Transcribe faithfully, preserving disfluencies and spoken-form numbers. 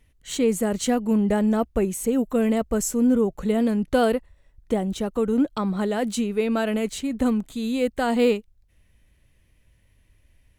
शेजारच्या गुंडांना पैसे उकळण्यापासून रोखल्यानंतर त्यांच्याकडून आम्हाला जीवे मारण्याची धमकी येत आहे.